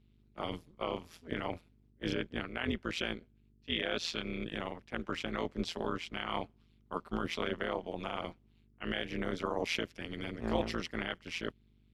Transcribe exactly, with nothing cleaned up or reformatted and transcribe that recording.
of, of you know, is it, you know, ninety percent T S and, you know, ten percent open source now or commercially available now? I imagine those are all shifting, and then the mm-hmm. culture is going to have to shift.